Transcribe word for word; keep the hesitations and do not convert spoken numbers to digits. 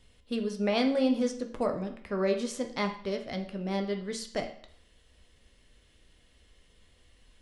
He was manly in his deportment, courageous and active, and commanded respect.